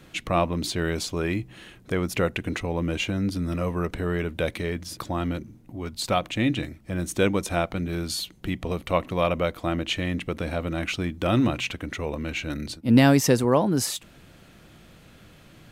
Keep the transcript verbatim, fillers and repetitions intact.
problem seriously, they would start to control emissions, and then over a period of decades, climate would stop changing. And instead what's happened is people have talked a lot about climate change, but they haven't actually done much to control emissions. And now he says we're all in this